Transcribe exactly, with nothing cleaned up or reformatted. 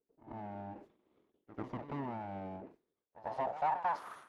y, y de cierto, o sea, ciertas